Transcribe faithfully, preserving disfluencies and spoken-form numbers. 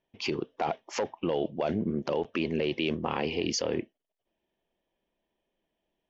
橋達福路搵唔到便利店買汽水